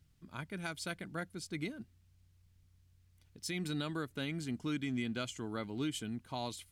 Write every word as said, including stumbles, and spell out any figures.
I could have second breakfast again. It seems a number of things, including the Industrial Revolution, caused